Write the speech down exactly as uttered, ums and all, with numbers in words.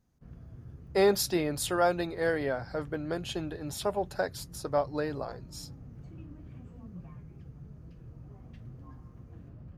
Anstey and surrounding area have been mentioned in several texts about ley lines.